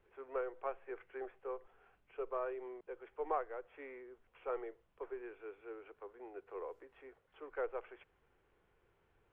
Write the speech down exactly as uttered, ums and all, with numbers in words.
Którzy mają pasję w czymś, to trzeba im jakoś pomagać i przynajmniej powiedzieć, że, że, że powinny to robić. I córka zawsze